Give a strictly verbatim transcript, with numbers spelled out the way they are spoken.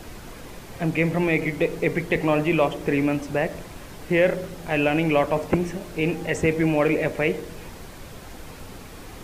I came from Epic Technology last three months back. Here I learning lot of things in S A P model F I.